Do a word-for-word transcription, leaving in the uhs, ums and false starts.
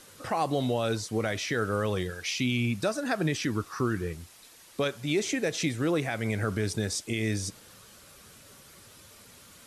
problem was what I shared earlier. She doesn't have an issue recruiting, but the issue that she's really having in her business is